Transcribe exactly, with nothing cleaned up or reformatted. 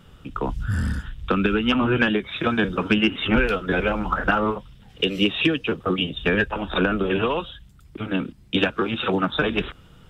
donde veníamos de una elección del dos mil diecinueve donde habíamos ganado en dieciocho provincias, ahora estamos hablando de dos, y, una, y la provincia de Buenos Aires